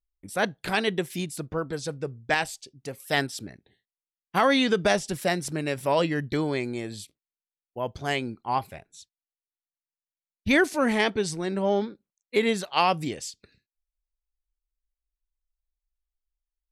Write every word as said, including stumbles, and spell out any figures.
That kind of defeats the purpose of the best defenseman. How are you the best defenseman if all you're doing is, well, playing offense? Here for Hampus Lindholm, it is obvious.